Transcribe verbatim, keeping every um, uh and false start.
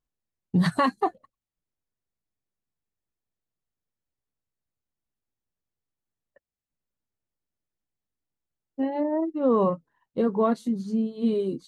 Sério? Eu gosto de